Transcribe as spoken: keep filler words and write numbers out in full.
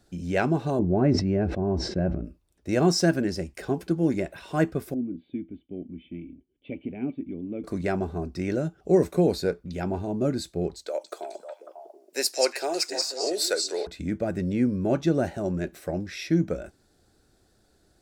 Yamaha Y Z F R seven. The R seven is a comfortable yet high-performance supersport machine. Check it out at your local Yamaha dealer or, of course, at yamaha motorsports dot com. This podcast is also brought to you by the new modular helmet from Schuberth.